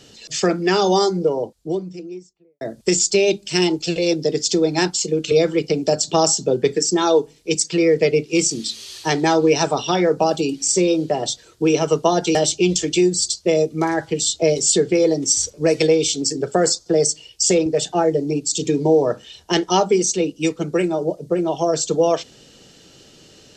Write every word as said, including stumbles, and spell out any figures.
From now on, though, one thing is clear. The state can claim that it's doing absolutely everything that's possible, because now it's clear that it isn't. And now we have a higher body saying that. We have a body that introduced the market uh, surveillance regulations in the first place, saying that Ireland needs to do more. And obviously, you can bring a, bring a horse to water